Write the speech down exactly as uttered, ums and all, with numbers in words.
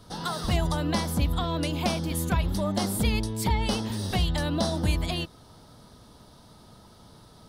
I built a massive army headed straight for the city.